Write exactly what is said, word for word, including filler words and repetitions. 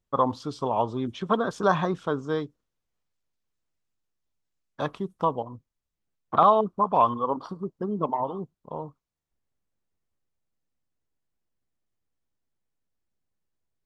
رمسيس العظيم. شوف انا اسئله هايفه ازاي. اكيد طبعا. اه طبعا رمسيس الثاني ده معروف اه.